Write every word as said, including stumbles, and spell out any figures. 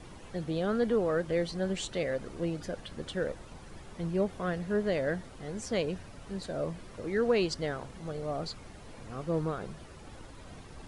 and beyond the door there's another stair that leads up to the turret, and you'll find her there, and safe, and so go your ways now, Moneylaws, and I'll go mine.